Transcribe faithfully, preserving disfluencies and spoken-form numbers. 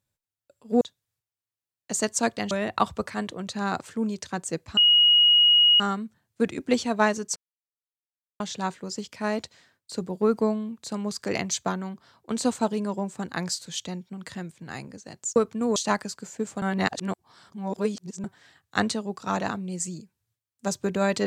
rot. Es erzeugt ein Alkohol, auch bekannt unter Flunitrazepam, wird üblicherweise zur Schlaflosigkeit, zur Beruhigung, zur Muskelentspannung und zur Verringerung von Angstzuständen und Krämpfen eingesetzt. Hypnose, starkes Gefühl von anterograde Amnesie. Was bedeutet,